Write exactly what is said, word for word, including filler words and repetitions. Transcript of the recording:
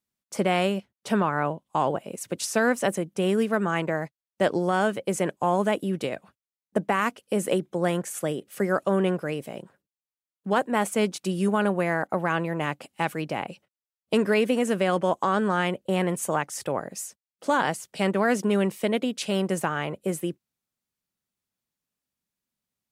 today, tomorrow, always, which serves as a daily reminder that love is in all that you do. The back is a blank slate for your own engraving. What message do you want to wear around your neck every day? Engraving is available online and in select stores. Plus, Pandora's new Infinity Chain design is the